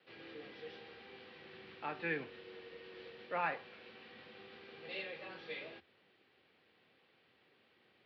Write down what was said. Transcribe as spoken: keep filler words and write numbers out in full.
Do you insist? I do. Right. Here I can see it.